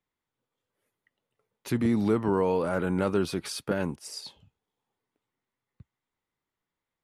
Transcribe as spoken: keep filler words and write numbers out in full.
To be liberal at another's expense.